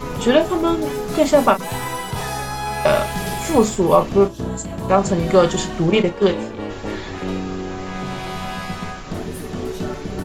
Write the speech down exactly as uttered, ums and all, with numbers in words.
觉得他们更像把呃附属而不是当成一个就是独立的个体。